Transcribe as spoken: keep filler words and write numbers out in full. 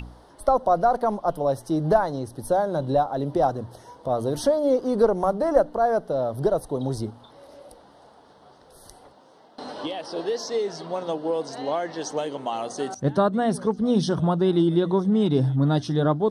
стал подарком от властей Дании специально для Олимпиады. По завершении игр модель отправят в городской музей. Это одна из крупнейших моделей Лего в мире. Мы начали работать